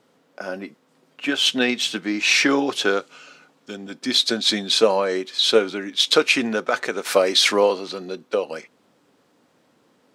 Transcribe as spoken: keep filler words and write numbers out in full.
and it just needs to be shorter than the distance inside so that it's touching the back of the face rather than the die.